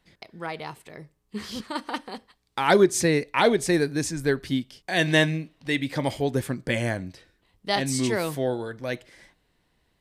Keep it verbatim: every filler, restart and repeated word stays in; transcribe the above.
right after. I would say I would say that this is their peak, and then they become a whole different band. That's and move true. forward. Like